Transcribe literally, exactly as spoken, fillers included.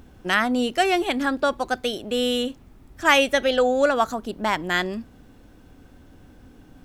นานีก็ยังเห็นทำตัวปกติดีใครจะไปรู้ล่ะว่าเขาคิดแบบนั้น